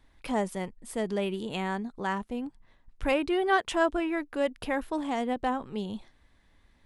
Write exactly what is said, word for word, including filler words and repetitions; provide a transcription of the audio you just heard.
"Cousin," said Lady Anne, laughing, "pray do not trouble your good careful head about me."